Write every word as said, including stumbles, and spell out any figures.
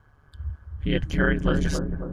He had carried legislation